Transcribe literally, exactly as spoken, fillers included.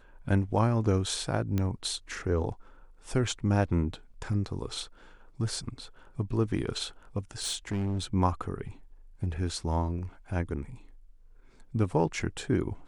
And while those sad notes trill, thirst-maddened Tantalus listens, oblivious of the stream's mockery and his long agony. The vulture, too,